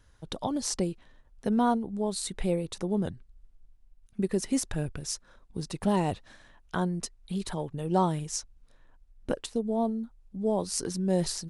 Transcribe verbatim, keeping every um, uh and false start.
But honestly, the man was superior to the woman, because his purpose was declared, and he told no lies. But the one was as merciless